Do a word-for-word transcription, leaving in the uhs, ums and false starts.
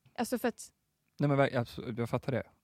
Alltså för att... Nej men jag, jag fattar det.